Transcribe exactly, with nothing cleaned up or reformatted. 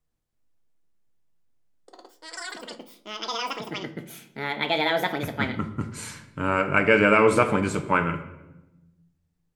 Uh, I guess yeah, that was definitely disappointment. uh, I guess yeah, that was definitely disappointment.